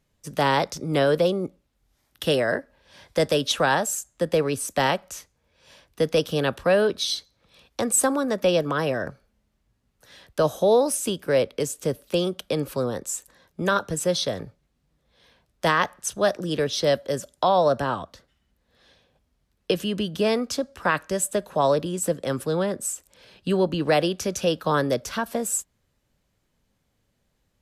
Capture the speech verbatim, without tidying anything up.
that know they care, that they trust, that they respect, that they can approach, and someone that they admire. The whole secret is to think influence, not position. That's what leadership is all about. If you begin to practice the qualities of influence, you will be ready to take on the toughest